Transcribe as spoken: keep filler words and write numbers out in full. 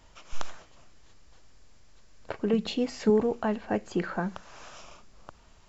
включи суру аль фатиха